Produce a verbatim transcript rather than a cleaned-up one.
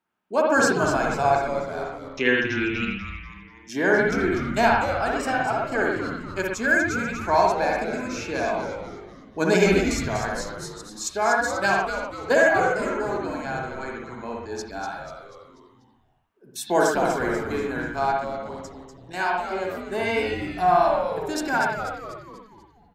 What person was I talking about? Jerry Judy. Jerry Judy. Now, I just have, I'm curious. If Jerry Judy crawls back into his shell when the hitting starts, starts, now, they're, they're really going out of their way to promote this guy. Sports Talk Radio, getting their talking points. Now, if they, uh, if this guy